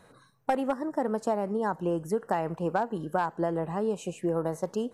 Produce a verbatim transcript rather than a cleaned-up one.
परिवहन कर्मचाऱ्यांनी आपली एकजूट कायम ठेवावी व आपला लढा यशस्वी होण्यासाठी